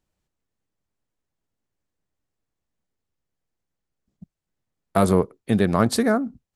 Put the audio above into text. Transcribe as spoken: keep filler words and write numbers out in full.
Also in den Neunzigern?